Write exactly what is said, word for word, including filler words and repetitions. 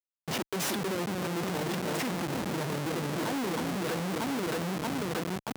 allora, allora, allora,